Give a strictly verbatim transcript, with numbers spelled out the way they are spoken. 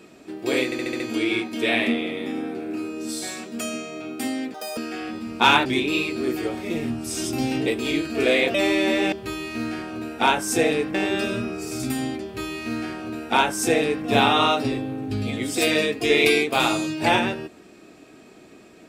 when we dance. I beat with your hips and you play. I said dance. I said darling. You said babe I'm happy.